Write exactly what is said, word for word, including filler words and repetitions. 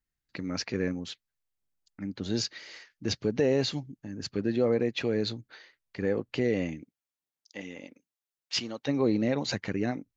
¿Qué más queremos? Entonces, después de eso, eh, después de yo haber hecho eso, creo que eh, si no tengo dinero, sacaría